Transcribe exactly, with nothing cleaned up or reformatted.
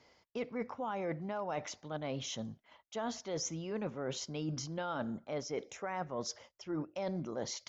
It required no explanation, just as the universe needs none as it travels through endless